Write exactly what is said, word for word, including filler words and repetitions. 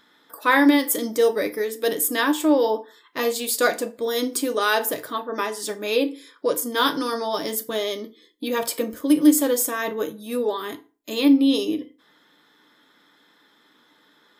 requirements and deal breakers, but it's natural as you start to blend two lives that compromises are made. What's not normal is when you have to completely set aside what you want and need